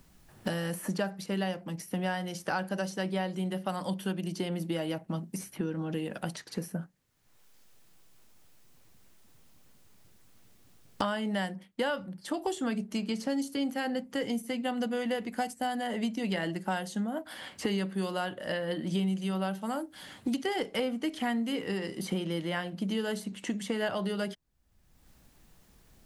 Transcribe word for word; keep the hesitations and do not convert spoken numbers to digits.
Ee, sıcak bir şeyler yapmak istiyorum. Yani işte arkadaşlar geldiğinde falan oturabileceğimiz bir yer yapmak istiyorum orayı açıkçası. Aynen. Ya çok hoşuma gitti. Geçen işte internette, Instagram'da böyle birkaç tane video geldi karşıma. Şey yapıyorlar, e, yeniliyorlar falan. Bir de evde kendi e, şeyleri, yani gidiyorlar işte küçük bir şeyler alıyorlar.